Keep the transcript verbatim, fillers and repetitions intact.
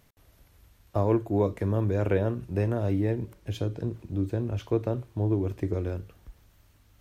Aholkuak eman beharrean, dena haien esaten duten askotan modu bertikalean.